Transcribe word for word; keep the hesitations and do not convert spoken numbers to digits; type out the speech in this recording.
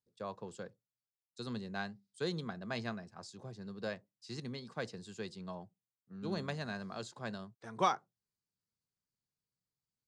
就要扣税，就这么简单。所以你买的麦香奶茶十块钱，对不对？其实里面一块钱是税金哦。嗯、如果你麦香奶茶买二十块呢，两块。